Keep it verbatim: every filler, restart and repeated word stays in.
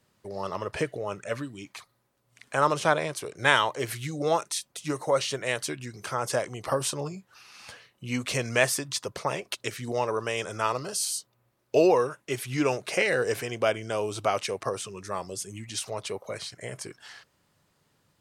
one. I'm going to pick one every week, and I'm going to try to answer it. Now, if you want your question answered, you can contact me personally. You can message the Plank if you want to remain anonymous, or if you don't care if anybody knows about your personal dramas and you just want your question answered,